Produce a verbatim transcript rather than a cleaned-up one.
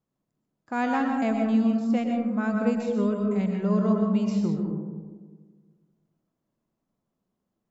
Kallang Avenue, Saint Margaret's Road and Lorong Mesu.